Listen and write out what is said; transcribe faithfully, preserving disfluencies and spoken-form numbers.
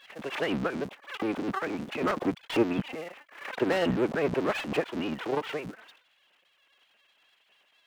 At the same moment, Stephen Crane came up with Jimmy Chair, the man who had made the Russian-Japanese war famous.